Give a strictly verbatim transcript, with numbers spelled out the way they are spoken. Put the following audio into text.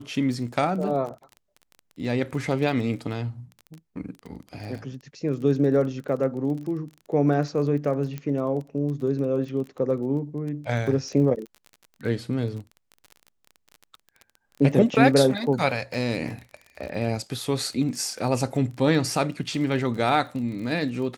times em cada, Ah, e aí é por chaveamento, né? eu É, acredito que sim, os dois melhores de cada grupo começam as oitavas de final com os dois melhores de outro cada grupo e por é, assim vai. é isso mesmo. É Então, time complexo, Brasil, né, pô, cara? É, é- as pessoas, em- elas acompanham, sabem que o time vai jogar com, né, de outro